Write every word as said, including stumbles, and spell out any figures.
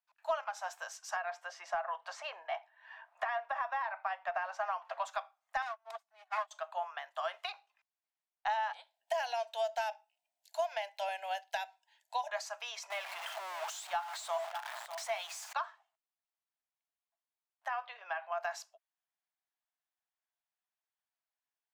kolmasasta sarasta sisarruutta sinne. Tämä on vähän väärä paikka täällä sanoa, mutta koska tämä on niin hauska kommentointi. Ää, täällä on tuota kommentoinut, että kohdassa viisi neljäkymmentäkuusi jakso seitsemän. Tää on tyhmää, kun mä tässä